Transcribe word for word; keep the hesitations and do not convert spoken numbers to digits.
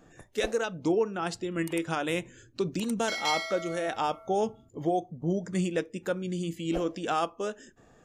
कि अगर आप दो नाश्ते मंडे खा लें तो दिन भर आपका जो है आपको वो भूख नहीं लगती, कमी नहीं फील होती, आप